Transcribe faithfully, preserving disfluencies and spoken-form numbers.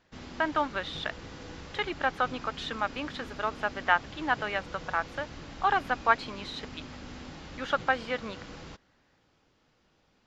będą wyższe, czyli pracownik otrzyma większy zwrot za wydatki na dojazd do pracy oraz zapłaci niższy P I T już od października.